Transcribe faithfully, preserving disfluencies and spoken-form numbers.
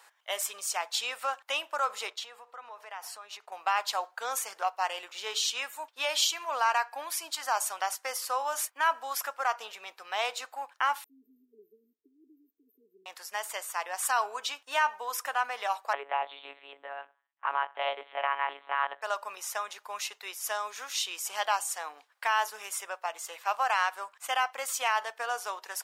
Essa iniciativa tem por objetivo promover ações de combate ao câncer do aparelho digestivo e estimular a conscientização das pessoas na busca por atendimento médico, a necessário à saúde e a busca da melhor qualidade de vida. A matéria será analisada pela Comissão de Constituição, Justiça e Redação. Caso receba parecer favorável, será apreciada pelas outras